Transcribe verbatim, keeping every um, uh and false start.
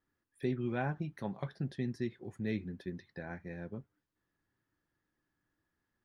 Februari kan achtentwintig of negenentwintig dagen hebben.